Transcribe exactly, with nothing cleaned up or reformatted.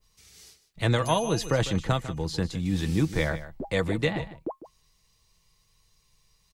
And they're always fresh and comfortable since you use a new pair every day.